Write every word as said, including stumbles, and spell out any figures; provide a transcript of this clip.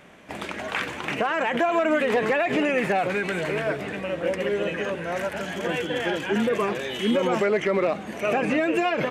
Sir ಅಡ್ಡ ಬರಬೇಡಿ sir, ಕೆಳಗೆ ಇಳಿರಿ sir. Mobile camera sir. C M sir